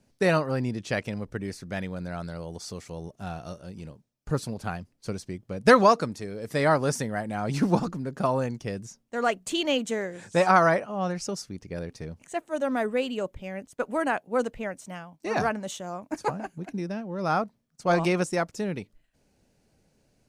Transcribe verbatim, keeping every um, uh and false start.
they don't really need to check in with producer Benny when they're on their little social, uh, uh, you know, personal time, so to speak. But they're welcome to. If they are listening right now, you're welcome to call in, kids. They're like teenagers. They are, right? Oh, they're so sweet together, too. Except for they're my radio parents, but we're not. We're the parents now. Yeah. We're running the show. That's fine. We can do that. We're allowed. That's why oh. they gave us the opportunity.